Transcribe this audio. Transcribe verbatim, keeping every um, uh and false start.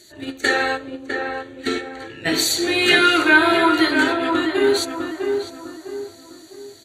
me down, mess me around and